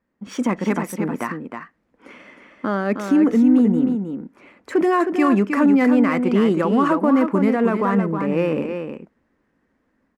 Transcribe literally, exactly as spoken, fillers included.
시작을 해봤습니다. 해봤습니다. 어, 김은미님, 초등학교 육 학년인 아들이 영어 학원에 보내달라고 하는데